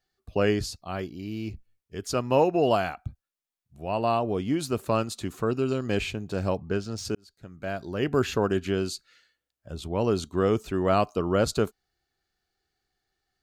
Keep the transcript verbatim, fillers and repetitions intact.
place, that is, it's a mobile app. Voila will use the funds to further their mission to help businesses combat labor shortages as well as grow throughout the rest of